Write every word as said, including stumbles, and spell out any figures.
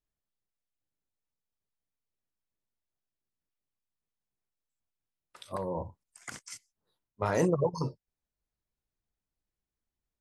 اه، مع ان هو